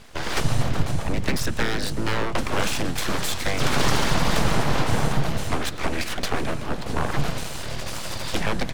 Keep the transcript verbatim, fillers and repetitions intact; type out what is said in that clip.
And he thinks that there is no aggression too extreme. He was punished for trying to unlock the world. He had to